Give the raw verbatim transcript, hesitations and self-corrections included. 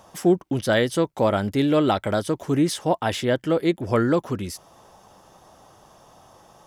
फूट उंचायेचो कोरांतिल्लो लांकडाचो खुरीस हो आशियांतलो एक व्हडलो खुरीस.